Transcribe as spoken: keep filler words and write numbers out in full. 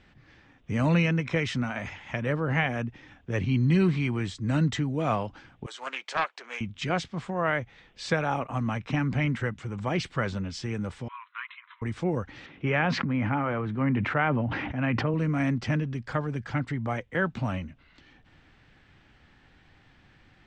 The only indication I had ever had that he knew he was none too well was when he talked to me just before I set out on my campaign trip for the vice presidency in the fall of nineteen forty-four. He asked me how I was going to travel, and I told him I intended to cover the country by airplane.